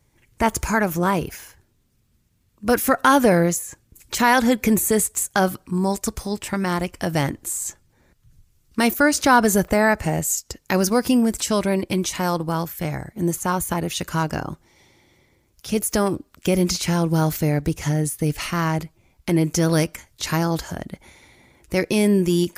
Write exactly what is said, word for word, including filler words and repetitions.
That's part of life. But for others, childhood consists of multiple traumatic events. My first job as a therapist, I was working with children in child welfare in the south side of Chicago. Kids don't get into child welfare because they've had an idyllic childhood. They're in the